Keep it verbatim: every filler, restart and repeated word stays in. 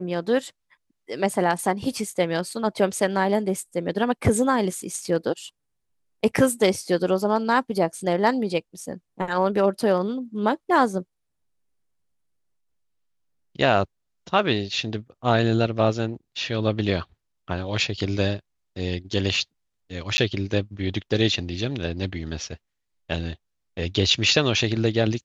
istemiyordur. Mesela sen hiç istemiyorsun. Atıyorum senin ailen de istemiyordur ama kızın ailesi istiyordur. E kız da istiyordur. O zaman ne yapacaksın? Evlenmeyecek misin? Yani onun bir orta yolunu bulmak lazım. Ya tabii şimdi aileler bazen şey olabiliyor. Hani o şekilde e, geliş e, o şekilde büyüdükleri için diyeceğim de ne büyümesi. Yani e, geçmişten o şekilde geldik